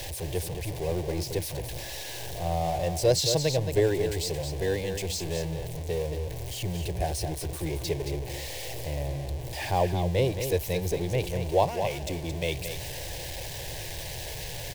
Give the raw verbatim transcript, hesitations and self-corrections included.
for different people. Everybody's different. Uh, and so that's just something I'm very interested in. I'm very interested in the human capacity for creativity and how we make the things that we make, and why do we make